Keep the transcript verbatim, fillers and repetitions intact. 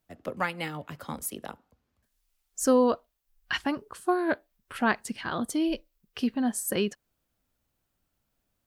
But right now, I can't see that. So I think for practicality, keeping aside